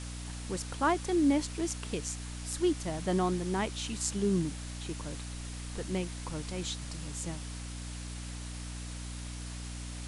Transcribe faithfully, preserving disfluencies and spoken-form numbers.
"Was Clytemnestra's kiss sweeter than on the night she slew me?" she quoted, but made the quotation to herself.